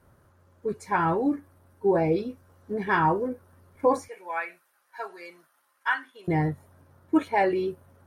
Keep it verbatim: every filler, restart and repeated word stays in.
Bwytäwr, gweu, nghawl, rhoshirwaun, hywyn, anhunedd, pwllheli.